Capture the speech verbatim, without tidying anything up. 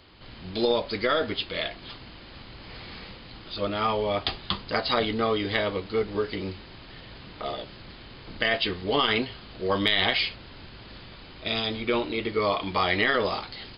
blow up the garbage bag. So now uh, that's how you know you have a good working uh, batch of wine or mash, and you don't need to go out and buy an airlock.